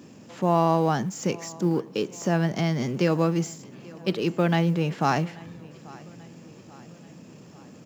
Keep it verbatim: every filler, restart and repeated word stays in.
four one six two eight seven N and date of birth is eight April nineteen twenty five